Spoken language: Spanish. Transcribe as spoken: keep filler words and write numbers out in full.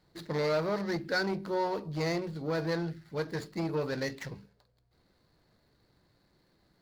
El explorador británico James Weddell fue testigo del hecho.